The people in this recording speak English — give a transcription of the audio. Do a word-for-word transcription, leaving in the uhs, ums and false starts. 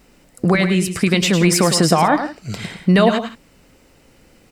where these prevention resources are, know